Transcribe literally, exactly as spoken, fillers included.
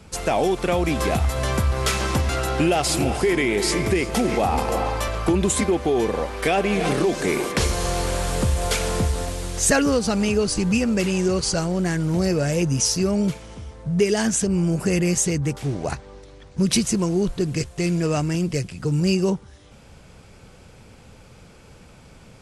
Esta otra orilla. Las mujeres de Cuba. Conducido por Cari Roque. Saludos amigos y bienvenidos a una nueva edición de Las Mujeres de Cuba. Muchísimo gusto en que estén nuevamente aquí conmigo.